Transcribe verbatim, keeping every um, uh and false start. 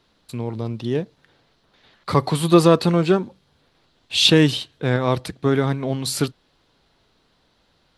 oradan diye. Kakuzu da zaten hocam şey e, artık böyle hani onun sırt